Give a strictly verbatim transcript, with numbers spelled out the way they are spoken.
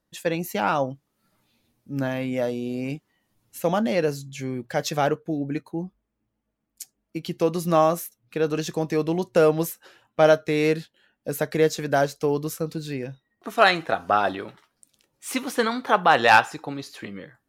diferencial, né? E aí são maneiras de cativar o público e que todos nós, criadores de conteúdo, lutamos para ter essa criatividade todo santo dia. Por falar em trabalho, se você não trabalhasse como streamer,